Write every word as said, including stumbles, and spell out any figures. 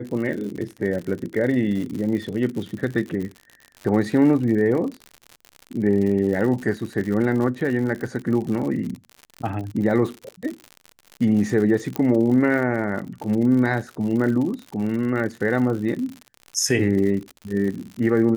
con él este, a platicar y, y ya me dice, oye, pues fíjate que te voy a decir unos videos de algo que sucedió en la noche allá en la Casa Club, ¿no? Y, y ya los puse y se veía así como una, como una, como una luz, como una esfera más bien. Sí. Eh, eh, iba de un